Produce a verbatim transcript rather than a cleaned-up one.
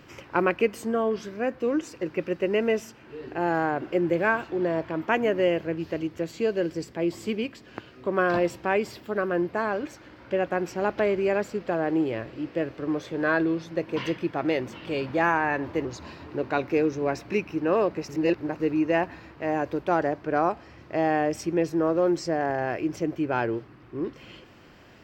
Amb aquests nous rètols el que pretenem és endegar una campanya de revitalització dels espais cívics com a espais fonamentals per atançar la paeria a la ciutadania i per promocionar l'ús d'aquests equipaments, que ja en tens, no cal que us ho expliqui, no? Que es tingui una de vida a tota hora, però si més no, doncs incentivar-ho.